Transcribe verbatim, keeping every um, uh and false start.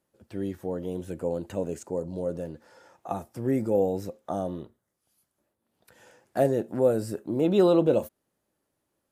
three, four games ago until they scored more than uh, three goals. Um, and it was maybe a little bit of